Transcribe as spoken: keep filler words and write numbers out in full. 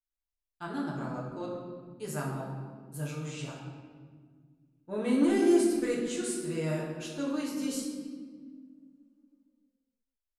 Она набрала код, и замок зажужжал. «У меня есть предчувствие, что вы здесь